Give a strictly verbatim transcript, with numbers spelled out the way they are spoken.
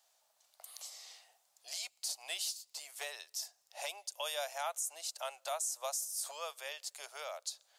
Liebt nicht die Welt, hängt euer Herz nicht an das, was zur Welt gehört.